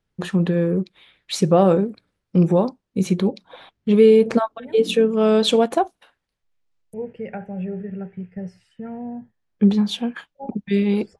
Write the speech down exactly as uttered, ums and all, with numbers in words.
fonction de, je sais pas, euh, on voit, et c'est tout. Je vais te l'envoyer sur, euh, sur WhatsApp, Ok, attends, je vais ouvrir l'application. bien sûr. Je vais